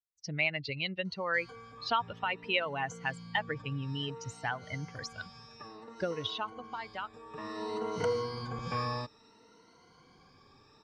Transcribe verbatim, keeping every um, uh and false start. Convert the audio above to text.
to managing inventory, Shopify P O S has everything you need to sell in person. Go to Shopify dot com.